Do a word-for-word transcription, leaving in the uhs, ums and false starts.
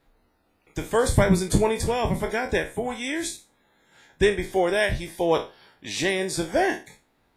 The first fight was in twenty twelve. I forgot that. Four years? Then before that, he fought Jan Zivek.